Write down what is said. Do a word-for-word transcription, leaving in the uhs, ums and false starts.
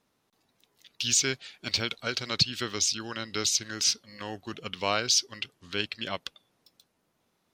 Diese enthält alternative Versionen der Singles "No Good Advice" und "Wake Me Up".